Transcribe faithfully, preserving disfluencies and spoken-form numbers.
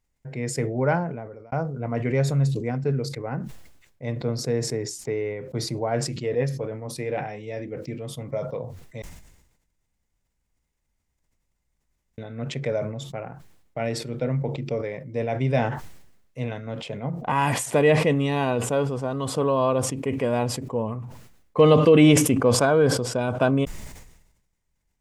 que es segura, la verdad. La mayoría son estudiantes los que van. Entonces, este, pues igual si quieres podemos ir ahí a divertirnos un rato en la noche, quedarnos para, para disfrutar un poquito de, de la vida en la noche, ¿no? Ah, estaría genial, ¿sabes? O sea, no solo ahora sí que quedarse con, con lo turístico, ¿sabes? O sea, también